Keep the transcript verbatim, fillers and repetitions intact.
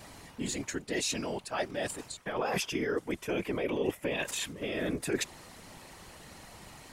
using traditional type methods. Now last year we took and made a little fence and took